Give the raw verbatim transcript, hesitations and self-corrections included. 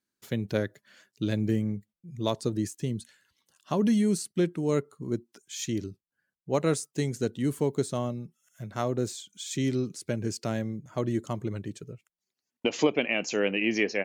fintech, lending, lots of these themes. How do you split work with Sheel? What are things that you focus on, and how does Sheel spend his time? How do you complement each other? The flippant answer and the easiest